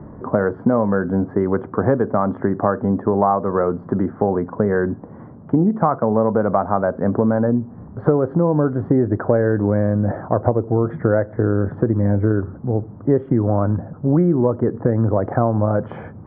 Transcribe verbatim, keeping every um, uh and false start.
declare a snow emergency, which prohibits on-street parking to allow the roads to be fully cleared. Can you talk a little bit about how that's implemented? So a snow emergency is declared when our public works director, city manager will issue one. We look at things like how much